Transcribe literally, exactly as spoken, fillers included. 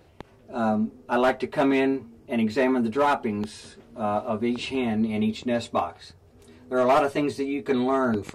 Um, I like to come in and examine the droppings uh, of each hen in each nest box. There are a lot of things that you can learn